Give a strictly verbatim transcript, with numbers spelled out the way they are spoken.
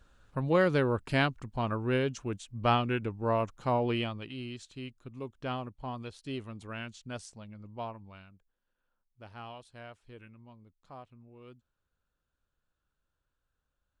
From where they were camped upon a ridge which bounded a broad coulee on the east, he could look down upon the Stevens ranch nestling in the bottomland, the house half hidden among the cottonwoods.